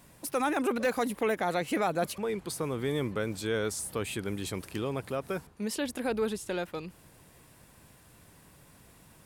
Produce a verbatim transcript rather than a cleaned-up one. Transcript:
Postanawiam, że będę chodzić po lekarzach, się badać. Moim postanowieniem będzie sto siedemdziesiąt kilo na klatę. Myślę, że trochę odłożyć telefon.